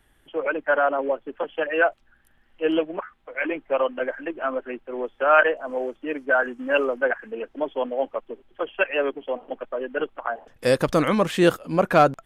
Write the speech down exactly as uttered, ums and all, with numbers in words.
soo celin karaana waa sifo sharciya ee laguma celin karo dhagax dhig ama ra'iisul wasaare ama wasiir gaadiid meel la dhagax dhigay kuma soo noqon karto sifo sharciya bay ku soo noqon kartaa iyo daris tahay ee kabtan Cumar Sheekh markaad